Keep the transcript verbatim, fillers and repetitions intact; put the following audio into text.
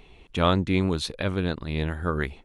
John Dean was evidently in a hurry.